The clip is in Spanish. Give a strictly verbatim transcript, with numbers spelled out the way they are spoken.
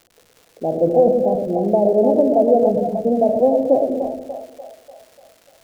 La propuesta, sin embargo, no contaría con suficiente apoyo